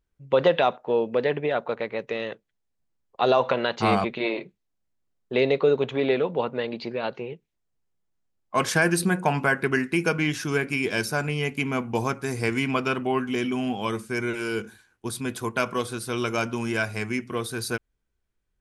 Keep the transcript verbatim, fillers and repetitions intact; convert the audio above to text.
Budget आपको budget भी आपका क्या कहते हैं अलाउ करना चाहिए, हाँ। क्योंकि लेने को तो कुछ भी ले लो, बहुत महंगी चीजें आती हैं। और शायद इसमें कॉम्पैटिबिलिटी का भी इशू है कि ऐसा नहीं है कि मैं बहुत हैवी मदरबोर्ड ले लूं और फिर उसमें छोटा प्रोसेसर लगा दूं या हैवी प्रोसेसर